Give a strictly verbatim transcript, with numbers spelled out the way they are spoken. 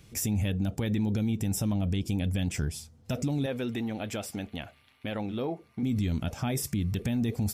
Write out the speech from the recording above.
mixing head na pwede mo gamitin sa mga baking adventures. Tatlong level din yung adjustment niya. Merong low, medium at high speed depende kung